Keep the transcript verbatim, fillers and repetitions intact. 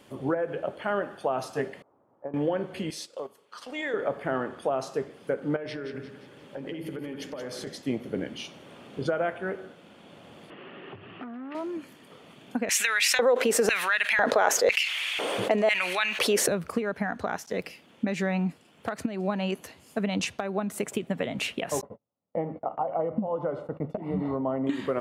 red apparent plastic and one piece of clear apparent plastic that measured an eighth of an inch by a sixteenth of an inch. Is that accurate? Um, okay, so there were several pieces of red apparent plastic and then one piece of clear apparent plastic measuring approximately one eighth of an inch by one sixteenth of an inch, yes. Okay. And I, I apologize for continually reminding you, but